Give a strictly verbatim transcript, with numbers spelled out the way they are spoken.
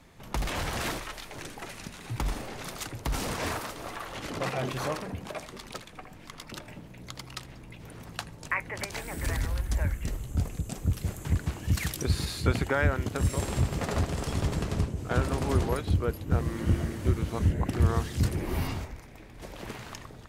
Behind you, something. Activating adrenaline surge. There's, there's a guy on the top floor. I don't know who it was, but um, dude was walking around.